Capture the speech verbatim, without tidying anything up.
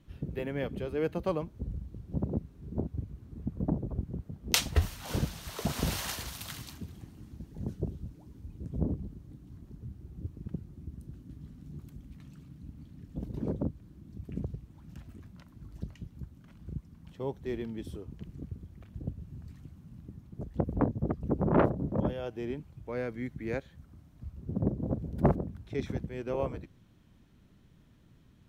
deneme yapacağız. Evet, atalım. Çok derin bir su. Bayağı derin, bayağı büyük bir yer. Keşfetmeye devam edip